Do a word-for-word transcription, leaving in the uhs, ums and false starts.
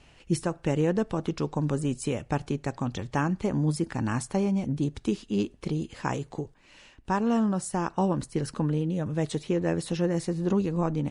Iz tog perioda potiču kompozicije partita koncertante, muzika nastajanja, diptih i tri haiku. Paralelno sa ovom stilskom linijom, već od hiljadu devetsto šezdeset druge. godine